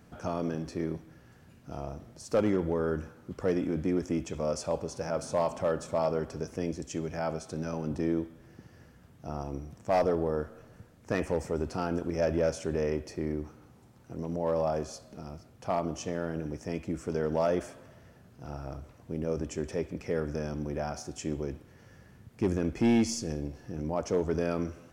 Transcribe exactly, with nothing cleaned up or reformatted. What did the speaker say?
come and to uh, study your word. We pray that you would be with each of us. Help us to have soft hearts, Father, to the things that you would have us to know and do. Um, Father, we're thankful for the time that we had yesterday to uh, memorialize uh, Tom and Sharon, and we thank you for their life. Uh, we know that you're taking care of them. We'd ask that you would give them peace and, and watch over them.